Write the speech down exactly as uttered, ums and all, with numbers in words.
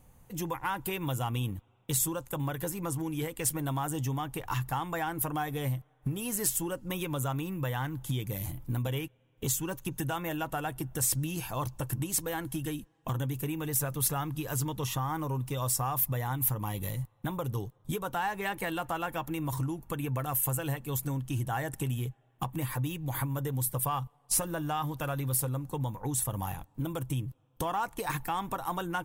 जुमा के मज़ामीन। इस सूरत का मरकजी मजमून यह है कि इसमें नमाज जुमा के अहकाम बयान फरमाए गए हैं। नीज इस सूरत में ये मज़ामीन बयान किए गए हैं। नंबर एक, इस सूरत की इब्तिदा में अल्लाह ताला की तस्बीह और तकदीस बयान की गई और नबी करीम अलैहिस्सलाम की अज़मत व शान और उनके औसाफ बयान फरमाए गए। नंबर दो, ये बताया गया कि अल्लाह ताला का अपनी मखलूक पर यह बड़ा फजल है कि उसने उनकी हिदायत के लिए अपने हबीब मोहम्मद मुस्तफ़ा सल्लल्लाहु अलैहि वसल्लम को मबऊस फरमाया। नंबर तीन, तौरात के अहकाम पर अमल न